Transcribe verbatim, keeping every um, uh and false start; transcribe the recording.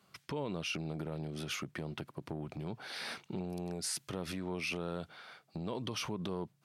po naszym nagraniu w zeszły piątek po południu sprawiło, że no, doszło do